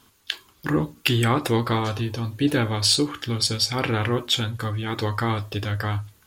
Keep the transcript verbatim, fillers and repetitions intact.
Rocki advokaadid on pidevas suhtluses härra Rodtšenkovi advokaatidega.